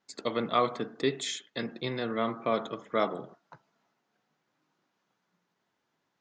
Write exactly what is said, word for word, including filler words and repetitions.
of an outer ditch and inner rampart of gravel.